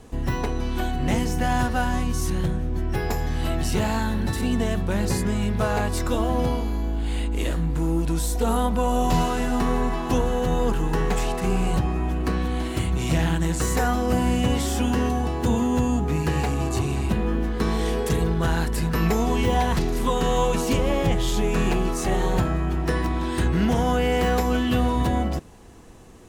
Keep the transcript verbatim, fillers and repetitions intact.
Не здавайся, я твій небесний батько, я буду з тобою поруч йти, я не залишу у біді, триматиму я твоє життя, моє улюблене.